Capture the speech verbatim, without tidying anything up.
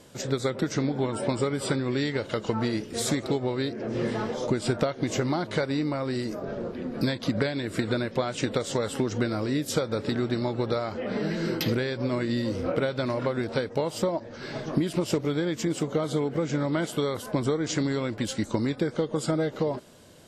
Da zaključujem ugovor o sponzorisanju liga kako bi svi klubovi koji se takmiče makar imali neki benefit da ne plaćaju ta svoja službena lica, da ti ljudi mogu da vredno i predano obavljaju taj posao. Mi smo se opredelili, čim se ukazalo upražnjeno mesto, da sponzorišemo i Olimpijski komitet, kako sam rekao.